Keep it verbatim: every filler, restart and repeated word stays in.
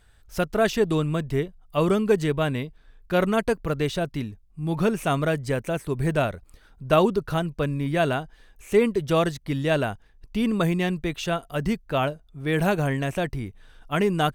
सतराशे दोन मध्ये औरंगजेबाने कर्नाटक प्रदेशातील मुघल साम्राज्याचा सुभेदार दाऊद खान पन्नी याला सेंट जॉर्ज किल्ल्याला तीन महिन्यांपेक्षा अधिक काळ वेढा घालण्यासाठी आणि नागपूर